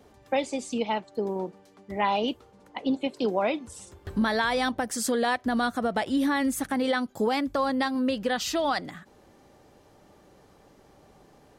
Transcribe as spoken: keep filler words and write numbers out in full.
First is you have to write in fifty words. Malayang pagsusulat ng mga kababaihan sa kanilang kwento ng migrasyon.